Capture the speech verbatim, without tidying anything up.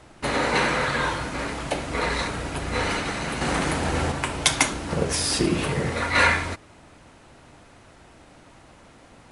Let's see here.